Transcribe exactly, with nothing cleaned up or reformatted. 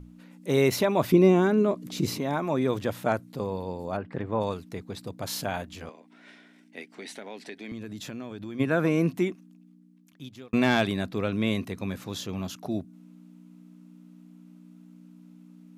E siamo a fine anno, ci siamo, io ho già fatto altre volte questo passaggio, e questa volta è duemiladiciannove duemilaventi, i giornali naturalmente come fosse uno scoop